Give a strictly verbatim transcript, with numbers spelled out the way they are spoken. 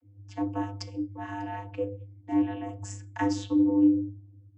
chapati, maharage na lelex asubuhi.